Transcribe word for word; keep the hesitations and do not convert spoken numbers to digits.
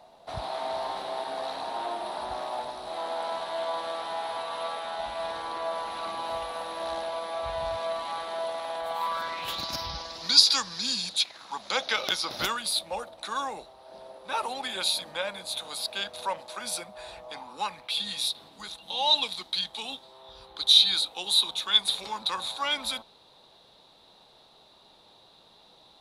Mister Meat, Rebecca is a very smart girl. Not only has she managed to escape from prison in one piece with all of the people, but she has also transformed her friends into